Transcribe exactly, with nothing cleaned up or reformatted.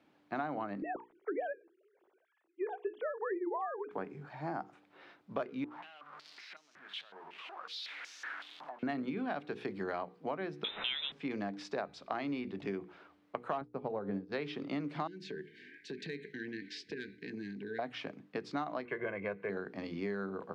And I want to... Forget it. You have to start where you are with what you have. But you have someone who's charted a course. And then you have to figure out what is the few next steps I need to do across the whole organization in concert to take our next step in that direction. It's not like you're going to get there in a year or